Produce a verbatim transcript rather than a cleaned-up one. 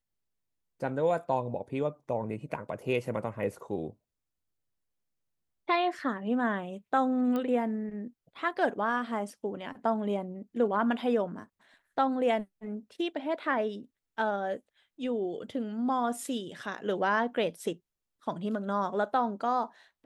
จำได้ว่าตองบอกพี่ว่าตองเรียนที่ต่างประเทศใช่ไหมตอนไฮสคูลใช่ค่ะพี่หมายต้องเรียนถ้าเกิดว่าไฮสคูลเนี่ยต้องเรียนหรือว่ามัธยมอ่ะต้องเรียนที่ประเทศไทยเอ่ออยู่ถึงม .สี่ ค่ะหรือว่าเกรดสิบของที่เมืองนอกแล้วตองก็